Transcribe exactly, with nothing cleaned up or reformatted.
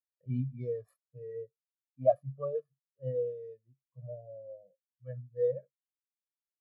y, y este y así puedes eh, como vender